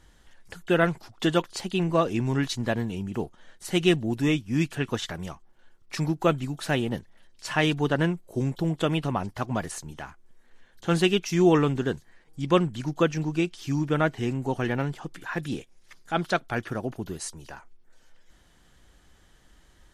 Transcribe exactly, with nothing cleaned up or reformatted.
특별한 국제적 책임과 의무를 진다는 의미로 세계 모두에 유익할 것이라며 중국과 미국 사이에는 차이보다는 공통점이 더 많다고 말했습니다. 전 세계 주요 언론들은 이번 미국과 중국의 기후변화 대응과 관련한 합의에 깜짝 발표라고 보도했습니다.